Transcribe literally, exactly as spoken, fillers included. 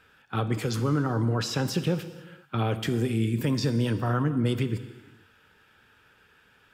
uh, because women are more sensitive uh, to the things in the environment, maybe